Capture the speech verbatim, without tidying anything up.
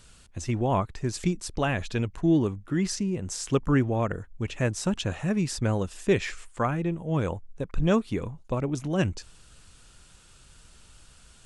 As he walked, his feet splashed in a pool of greasy and slippery water, which had such a heavy smell of fish fried in oil that Pinocchio thought it was Lent.